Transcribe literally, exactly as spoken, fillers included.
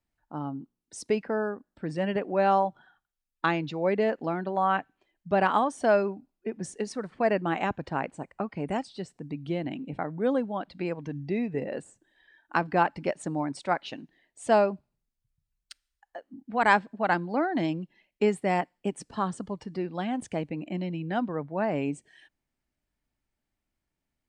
um, speaker, presented it well. I enjoyed it, learned a lot, but I also, it was it sort of whetted my appetite. It's like, okay, that's just the beginning. If I really want to be able to do this, I've got to get some more instruction. So what I've what I'm learning is that it's possible to do landscaping in any number of ways.